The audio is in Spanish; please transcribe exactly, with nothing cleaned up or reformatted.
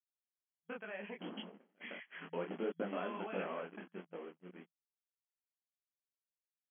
Lo traeré aquí. Oye, pero está mal, no, bueno. No, es el movie.